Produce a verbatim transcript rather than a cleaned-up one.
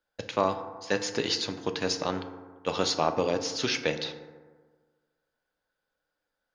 Etwa setzte ich zum Protest an, doch es war bereits zu spät.